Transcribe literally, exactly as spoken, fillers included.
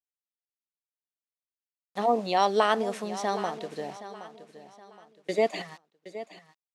然后你要拉那个风箱嘛，对不对？直接弹，直接弹。